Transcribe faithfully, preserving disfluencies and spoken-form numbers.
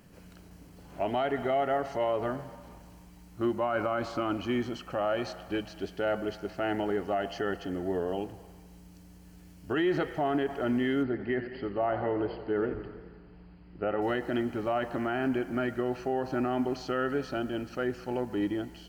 Almighty God, our Father, who by thy Son Jesus Christ didst establish the family of thy church in the world, breathe upon it anew the gifts of thy Holy Spirit, that awakening to thy command it may go forth in humble service and in faithful obedience,